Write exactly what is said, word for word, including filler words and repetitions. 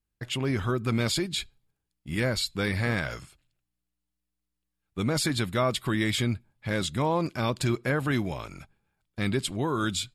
actually heard the message? Yes, they have. The message of God's creation has gone out to everyone, and its words